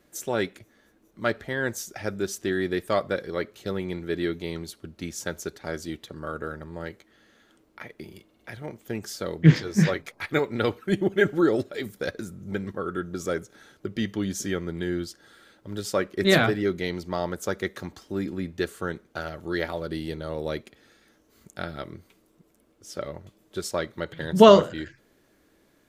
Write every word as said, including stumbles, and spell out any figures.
It's like, my parents had this theory. They thought that like killing in video games would desensitize you to murder. And I'm like, I I don't think so. Because like, I don't know anyone in real life that has been murdered besides the people you see on the news. I'm just like, it's yeah. video games, Mom. It's like a completely different uh, reality, you know, like, um, so just like my parents. Well, you.